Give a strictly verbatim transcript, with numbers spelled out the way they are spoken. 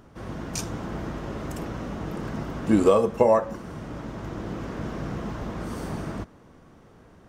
Do the other part.